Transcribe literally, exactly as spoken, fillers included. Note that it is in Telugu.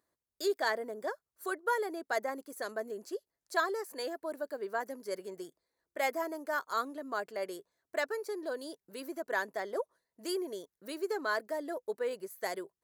ఈ కారణంగా, ఫుట్బాల్ అనే పదానికి సంబంధించి చాలా స్నేహపూర్వక వివాదం జరిగింది, ప్రధానంగా ఆంగ్లం మాట్లాడే ప్రపంచంలోని వివిధ ప్రాంతాల్లో దీనిని వివిధ మార్గాల్లో ఉపయోగిస్తారు.